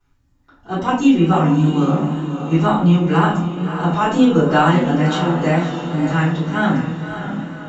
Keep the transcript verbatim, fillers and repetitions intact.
A party without renewal, without new blood, a party will die a natural death in time to come.